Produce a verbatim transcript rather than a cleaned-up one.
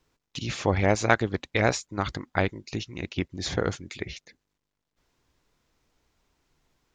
Die Vorhersage wird erst nach dem eigentlichen Ergebnis veröffentlicht.